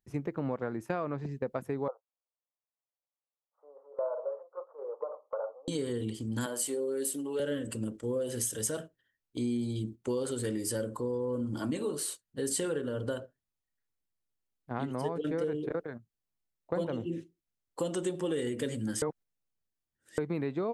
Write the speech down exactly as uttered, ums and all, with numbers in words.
se siente como realizado, no sé si te pasa igual. Sí, sí, la verdad siento que, bueno, para mí el gimnasio es un lugar en el que me puedo desestresar y puedo socializar con amigos. Es chévere, la verdad. Ah, ¿Y usted no, cuánto, chévere, chévere. cuánto, Cuéntame. tiemp- cuánto tiempo le dedica al gimnasio? Pues mire, yo